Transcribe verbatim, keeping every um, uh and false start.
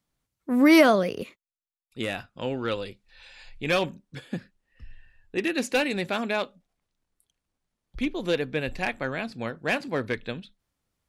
Really? Yeah. Oh, really? You know, they did a study and they found out people that have been attacked by ransomware, ransomware victims,